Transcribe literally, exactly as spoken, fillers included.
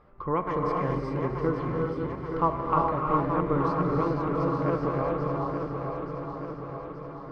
Corruption scandals in Turkey. Top A K P members and relatives of Erdogan.